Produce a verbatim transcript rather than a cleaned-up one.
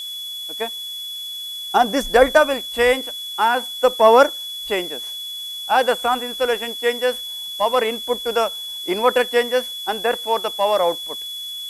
okay, and this delta will change as the power changes. As the sun's insolation changes, power input to the inverter changes, and therefore the power output.